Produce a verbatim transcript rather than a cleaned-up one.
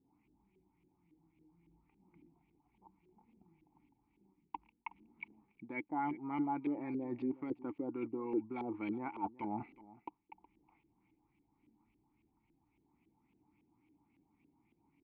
Ɖeka mama ɖe ene dzi ƒe teƒeɖoɖo blaeve nye atɔ̃.